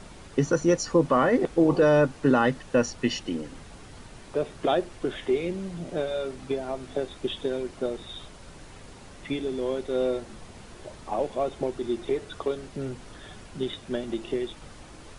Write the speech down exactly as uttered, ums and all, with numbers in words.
Ist das jetzt vorbei oder bleibt das bestehen? Das bleibt bestehen. Wir haben festgestellt, dass viele Leute auch aus Mobilitätsgründen nicht mehr in die Kirche